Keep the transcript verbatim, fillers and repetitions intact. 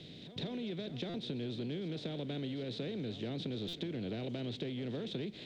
Tony Yvette Johnson is the new Miss Alabama U S A. Miss Johnson is a student at Alabama State University.